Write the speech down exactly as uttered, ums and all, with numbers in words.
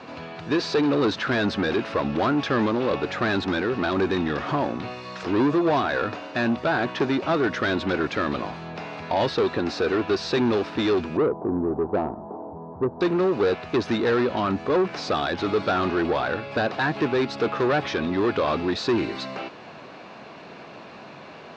This signal is transmitted from one terminal of the transmitter mounted in your home through the wire and back to the other transmitter terminal. Also consider the signal field width in your design. The signal width is the area on both sides of the boundary wire that activates the correction your dog receives.